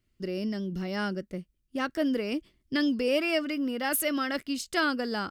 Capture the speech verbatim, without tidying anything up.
ಆದ್ರೆ ನಂಗ್ ಭಯ ಆಗತ್ತೆ, ಯಾಕಂದ್ರೆ ನಂಗ್ ಬೇರೆಯವ್ರಿಗ್ ನಿರಾಸೆ ಮಾಡಕ್ ಇಷ್ಟ ಆಗಲ್ಲ.